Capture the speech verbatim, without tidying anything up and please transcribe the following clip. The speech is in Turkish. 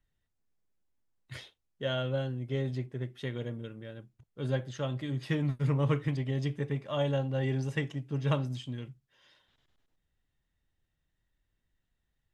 Ya ben gelecekte pek bir şey göremiyorum yani. Özellikle şu anki ülkenin duruma bakınca gelecekte pek aynen daha yerimize tekleyip duracağımızı düşünüyorum.